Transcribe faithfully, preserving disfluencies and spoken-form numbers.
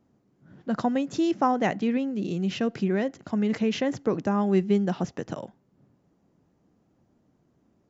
The committee found that during the initial period communications broke down within the hospital.